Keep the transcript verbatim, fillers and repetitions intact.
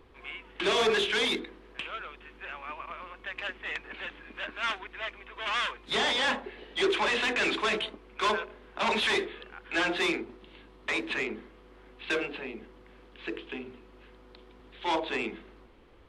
No, in the street. No, no, they can't say it. Now, would you like me to go out? Yeah, yeah. You have twenty seconds, quick. Go. Out on the street. nineteen, eighteen, seventeen, sixteen, fourteen,